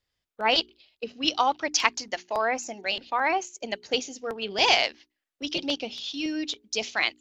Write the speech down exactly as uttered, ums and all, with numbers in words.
right? If we all protected the forests and rainforests in the places where we live, we could make a huge difference